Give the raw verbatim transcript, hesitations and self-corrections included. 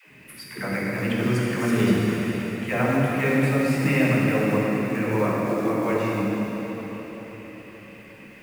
explicar tecnicamente, mas você chama assim, que era muito que é no cinema, que é o, o, o acorde